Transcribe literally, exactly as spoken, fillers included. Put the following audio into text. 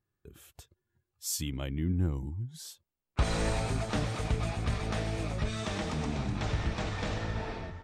See my new nose?